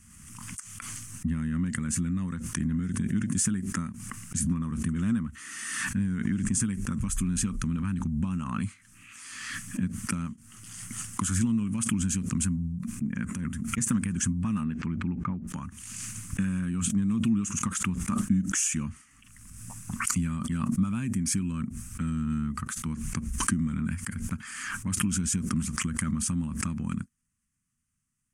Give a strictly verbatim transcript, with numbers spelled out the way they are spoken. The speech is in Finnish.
Ja, ja meikäläisille naurettiin ja mä yritin, yritin selittää, sitten mulla naurettiin vielä enemmän, yritin selittää, että vastuullinen sijoittaminen on vähän niin kuin banaani. Että, koska silloin oli vastuullisen sijoittamisen tai kestävän kehityksen banaanit oli tullut kauppaan. Jos, ne oli tullut joskus kaksituhattayksi jo. Ja, ja mä väitin silloin ö, kaksituhattakymmenen ehkä, että vastuullisella sijoittamisella tulee käymään samalla tavoin.